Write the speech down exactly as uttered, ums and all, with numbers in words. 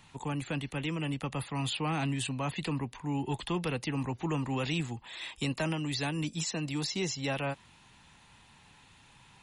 Ko any fandripahalemana ny Papa François anio zomba fito amby roapolo oktobra telo amby roapolo amby roa arivo. Entana noho izany ny isan'ny diosesy hiara